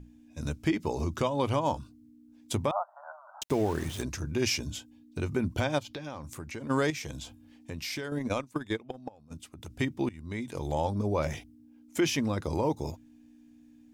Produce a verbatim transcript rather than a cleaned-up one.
and the people who call it home. It's about stories and traditions that have been passed down for generations and sharing unforgettable moments with the people you meet along the way. Fishing like a local